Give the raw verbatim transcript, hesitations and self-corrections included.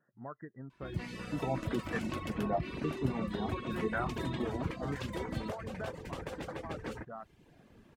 Market Insights, le plus grand spécialiste de l'art précolombien et de l'art ibéro-américain.